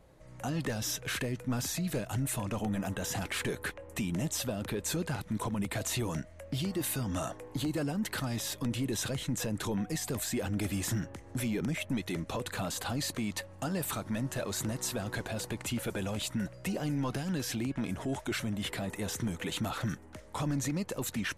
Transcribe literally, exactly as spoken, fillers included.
All das stellt massive Anforderungen an das Herzstück, die Netzwerke zur Datenkommunikation. Jede Firma, jeder Landkreis und jedes Rechenzentrum ist auf sie angewiesen. Wir möchten mit dem Podcast Highspeed alle Fragmente aus Netzwerkeperspektive beleuchten, die ein modernes Leben in Hochgeschwindigkeit erst möglich machen. Kommen Sie mit auf die